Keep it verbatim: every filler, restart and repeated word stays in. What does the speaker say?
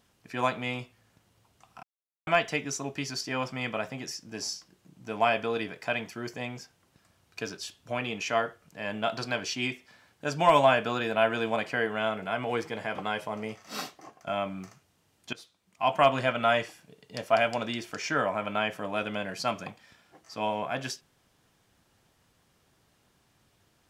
If you're like me, I might take this little piece of steel with me, but I think it's this the liability of it cutting through things because it's pointy and sharp and not, doesn't have a sheath. That's more of a liability than I really want to carry around, and I'm always going to have a knife on me. Um, just I'll probably have a knife if I have one of these for sure. I'll have a knife or a Leatherman or something. So I just